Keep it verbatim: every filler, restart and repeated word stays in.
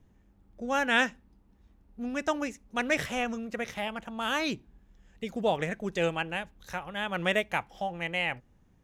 กูว่านะมึงไม่ต้องไปมันไม่แคร์มึงจะไปแคร์มันทำไมนี่กูบอกเลยถ้ากูเจอมันนะคราวหน้ามันไม่ได้กลับห้องแน่ๆ